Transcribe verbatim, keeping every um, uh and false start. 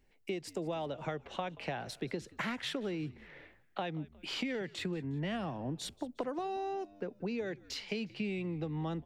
It's the Wild at Heart podcast, because actually I'm here to announce that we are taking the month